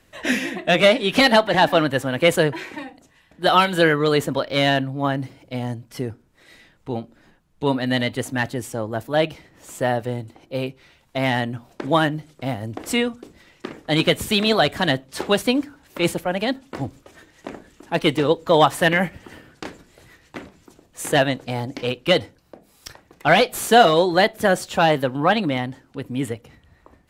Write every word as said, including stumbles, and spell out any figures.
Okay, you can't help but have fun with this one, okay? So the arms are really simple, and one, and two, boom, boom, and then it just matches, so left leg, seven, eight, and one, and two, and you could see me like kind of twisting, face the front again, boom. I could do go off center, seven, and eight, good. All right, so let us try the Running Man with music.